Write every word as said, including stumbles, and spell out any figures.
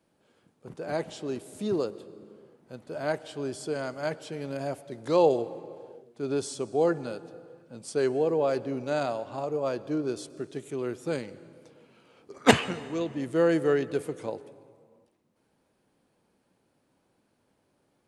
But to actually feel it and to actually say, I'm actually going to have to go to this subordinate and say, what do I do now? How do I do this particular thing? Will be very, very difficult.